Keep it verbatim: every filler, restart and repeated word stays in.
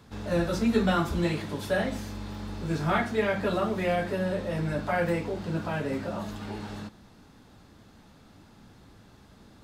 Uh, het was niet een baan van negen tot vijf. Het is hard werken, lang werken en een paar weken op en een paar weken af.